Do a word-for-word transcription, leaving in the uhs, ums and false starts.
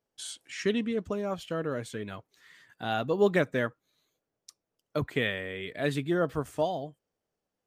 Should he be a playoff starter? I say no. Uh, but we'll get there. Okay, as you gear up for fall,